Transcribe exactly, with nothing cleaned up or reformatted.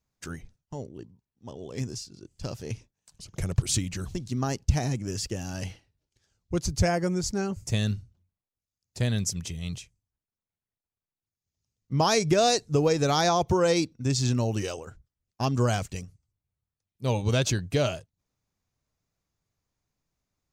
Holy moly, this is a toughie. Some kind of procedure. I think you might tag this guy. What's the tag on this now? Ten. Ten and some change. My gut, the way that I operate, this is an old yeller. I'm drafting. No, well, that's your gut.